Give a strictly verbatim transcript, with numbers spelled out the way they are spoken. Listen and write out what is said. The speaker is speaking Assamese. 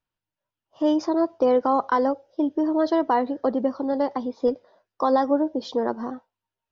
সেই চনত দেৰগাঁও আলোক শিল্পী সমাজৰ বাৰ্ষিক অধিৱেশনলৈ আহিছিল কলাগুৰু বিষ্ণু ৰাভা।